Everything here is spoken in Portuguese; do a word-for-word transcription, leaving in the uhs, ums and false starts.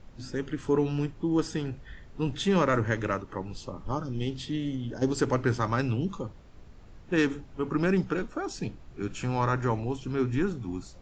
Sempre foram muito assim, não tinha horário regrado para almoçar. Raramente. Aí você pode pensar, mas nunca teve. Meu primeiro emprego foi assim. Eu tinha um horário de almoço de meio-dia às duas.